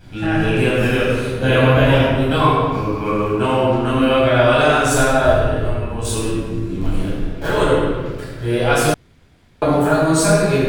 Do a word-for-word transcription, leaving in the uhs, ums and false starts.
Diría anterior, la montaña, no, no, no me va a caer la balanza, no me puedo subir, imagínate. Pero bueno, eh, hace con Fran González que